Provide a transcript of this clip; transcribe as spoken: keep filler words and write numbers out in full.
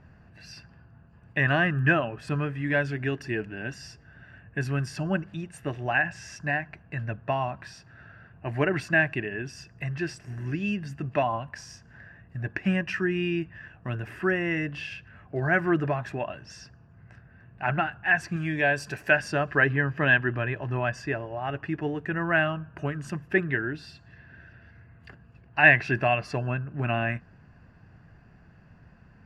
and I know some of you guys are guilty of this, is when someone eats the last snack in the box of whatever snack it is and just leaves the box in the pantry or in the fridge or wherever the box was. I'm not asking you guys to fess up right here in front of everybody, although I see a lot of people looking around, pointing some fingers. I actually thought of someone when I